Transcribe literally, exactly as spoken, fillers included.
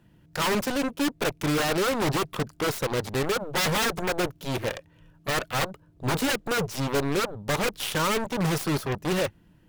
Counselling की प्रक्रिया ने मुझे खुद को समझने में बहुत मदद की है और अब मुझे अपने जीवन में बहुत शांति महसूस होती है।